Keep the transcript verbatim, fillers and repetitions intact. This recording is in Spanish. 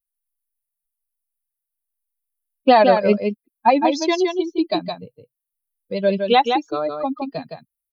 Claro, claro el, hay versiones sin picante, pero el, el clásico, clásico es con picante.